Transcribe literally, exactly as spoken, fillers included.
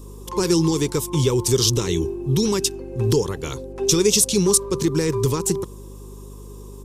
Павел Новиков и я утверждаю, думать дорого. Человеческий мозг потребляет двадцать процентов